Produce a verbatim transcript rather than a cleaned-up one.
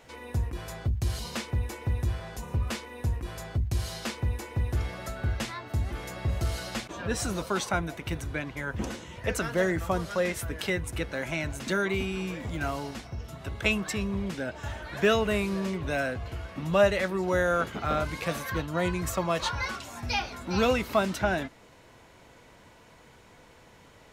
This is the first time that the kids have been here. It's a very fun place. The kids get their hands dirty, you know, the painting, the building, the mud everywhere uh, because it's been raining so much. Really fun time.